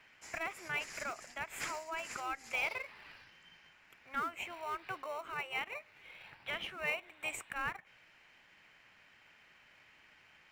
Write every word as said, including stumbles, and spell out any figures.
press nitro. That's how I got there. Now if you want to go higher, just wait this car.